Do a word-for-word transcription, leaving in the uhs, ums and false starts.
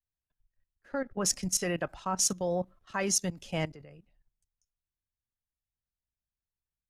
Kurt was considered a possible Heisman candidate.